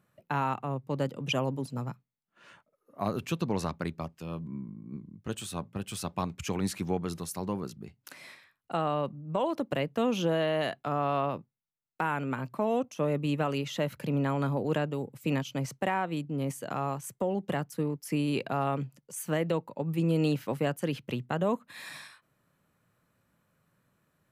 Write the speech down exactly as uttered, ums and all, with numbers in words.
a podať obžalobu znova. A čo to bol za prípad? Prečo sa, prečo sa pán Pčolinský vôbec dostal do väzby? Uh, bolo to preto, že uh, pán Mako, čo je bývalý šéf kriminálneho úradu finančnej správy, dnes uh, spolupracujúci uh, svedok obvinený vo viacerých prípadoch,